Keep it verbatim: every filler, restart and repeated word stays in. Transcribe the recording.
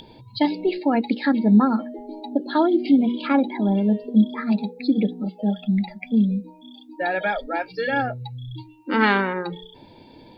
Just before it becomes a moth, the polyphemus caterpillar lives inside a beautiful silken cocoon. That about wraps it up. Ah.